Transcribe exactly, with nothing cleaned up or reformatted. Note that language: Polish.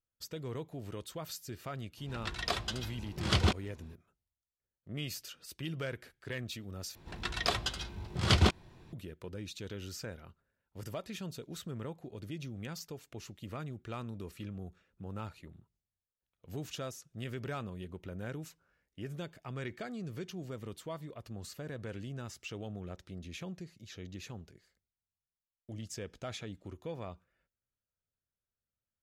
Z tego roku wrocławscy fani kina mówili tylko o jednym. Mistrz Spielberg kręci u nas. Drugie podejście reżysera. W dwa tysiące ósmym roku odwiedził miasto w poszukiwaniu planu do filmu Monachium. Wówczas nie wybrano jego plenerów, jednak Amerykanin wyczuł we Wrocławiu atmosferę Berlina z przełomu lat pięćdziesiątych i sześćdziesiątych. Ulice Ptasia i Kurkowa